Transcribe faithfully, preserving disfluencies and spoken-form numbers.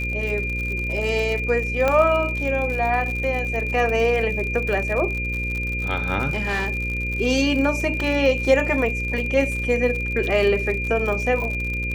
Eh, eh, pues yo quiero hablarte acerca del efecto placebo. Ajá. Ajá. Y no sé qué, quiero que me expliques qué es el, el efecto nocebo.